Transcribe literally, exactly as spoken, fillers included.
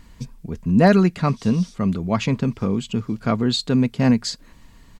with Natalie Compton from the Washington Post, who covers the mechanics